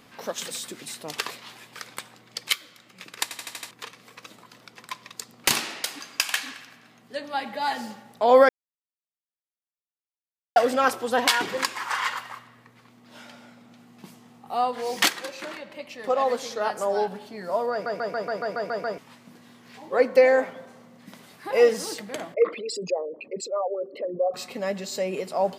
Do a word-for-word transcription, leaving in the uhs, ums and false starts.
Crush this stupid stuff. Look at my gun. Alright. That was not supposed to happen. Uh, we'll, we'll show you a picture. Put all the shrapnel over here. Alright, right, right, right, right, right, right, right. Right there is a piece of junk. It's not worth ten bucks. Can I just say it's all